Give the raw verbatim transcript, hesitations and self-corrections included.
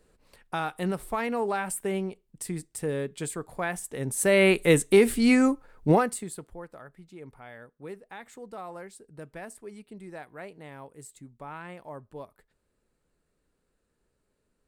Uh, and the final last thing to to just request and say is, if you want to support the R P G Empire with actual dollars, the best way you can do that right now is to buy our book.